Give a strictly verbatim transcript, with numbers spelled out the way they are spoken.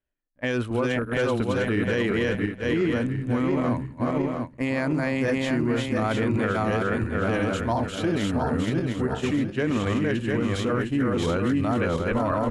As was their custom to do daily, even well, and that she was not in their small sitting room, which she generally used when Sir Hugh was not at all.